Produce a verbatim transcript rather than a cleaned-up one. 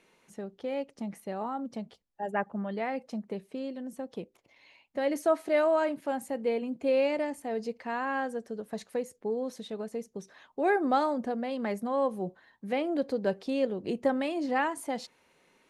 não sei o quê, que tinha que ser homem, tinha que casar com mulher, que tinha que ter filho, não sei o quê. Então ele sofreu a infância dele inteira, saiu de casa, tudo, acho que foi expulso, chegou a ser expulso. O irmão também, mais novo, vendo tudo aquilo e também já se achando